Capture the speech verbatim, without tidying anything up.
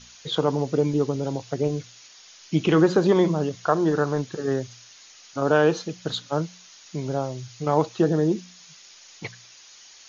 Eso lo hemos aprendido cuando éramos pequeños. Y creo que ese ha sido mi mayor cambio realmente. Ahora es personal, un gran, una hostia que me di.